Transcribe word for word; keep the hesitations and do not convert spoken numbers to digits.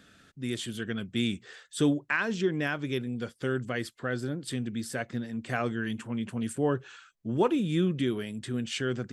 the issues are going to be. So as you're navigating the third vice president, soon to be second in Calgary in twenty twenty-four, what are you doing to ensure that the